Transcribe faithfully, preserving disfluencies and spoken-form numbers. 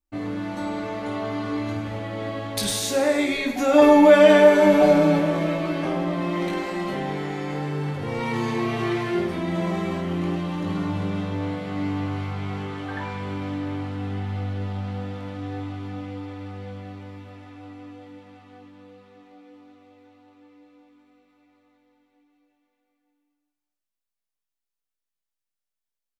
to save the world.